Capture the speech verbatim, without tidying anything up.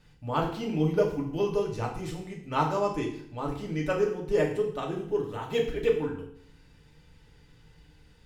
মার্কিন মহিলা ফুটবল দল জাতীয় সঙ্গীত না গাওয়াতে মার্কিন নেতাদের মধ্যে একজন তাদের উপর রাগে ফেটে পড়ল।